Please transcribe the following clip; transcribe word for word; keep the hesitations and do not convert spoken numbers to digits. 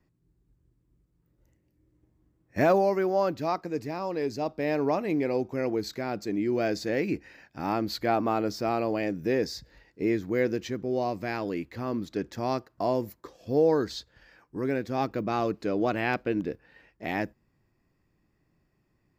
Hello everyone, Talk of the Town is up and running in Eau Claire, Wisconsin, U S A. I'm Scott Montesano, and this is where the Chippewa Valley comes to talk. Of course, we're going to talk about uh, what happened at